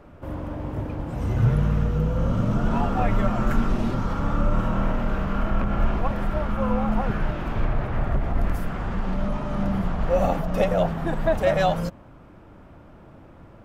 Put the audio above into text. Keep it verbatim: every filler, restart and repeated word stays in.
my God. What's going for a lot harder? Oh, tail. Tail.